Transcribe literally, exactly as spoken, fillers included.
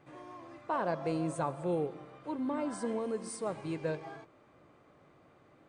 Parabéns, avô, por mais um ano de sua vida.